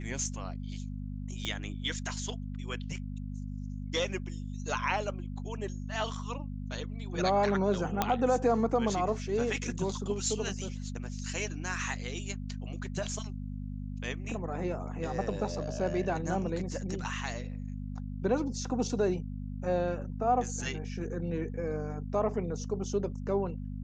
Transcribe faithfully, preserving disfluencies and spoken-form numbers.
يا اسطى يعني يفتح ثقب يوديك جانب العالم الكون الاخر فاهمني. لا انا موزع احنا لحد دلوقتي عامه ما نعرفش ايه فكره الثقوب السوداء دي لما تتخيل انها حقيقيه وممكن تحصل فاهمني. هي هي عامه بتحصل بس هي بعيده عننا ملايين السنين تبقى حقيقيه. بالنسبه للثقوب السوداء دي آه تعرف ان, ش... إن آه تعرف ان الثقوب السوداء بتتكون